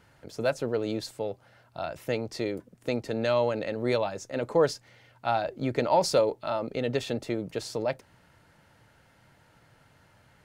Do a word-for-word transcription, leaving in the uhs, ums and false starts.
So that's a really useful uh, thing to thing to know and, and realize. And of course, uh, you can also, um, in addition to just select